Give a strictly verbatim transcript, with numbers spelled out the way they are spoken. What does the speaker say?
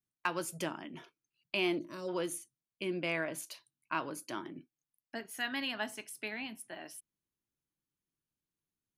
I was done. And I was embarrassed. I was done. But so many of us experience this.